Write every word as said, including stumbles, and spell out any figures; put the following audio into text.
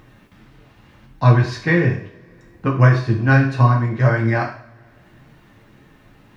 I was scared, but wasted no time in going out